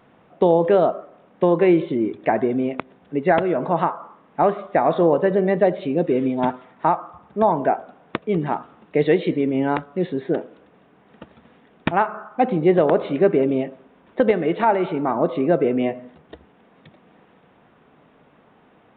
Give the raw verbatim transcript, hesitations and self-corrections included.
多个多个一起改别名，你加个圆括号，然后假如说我在这里面再起一个别名啊，好 long int 给谁起别名啊？六十四。好了，那紧接着我起一个别名，这边没差类型嘛，我起一个别名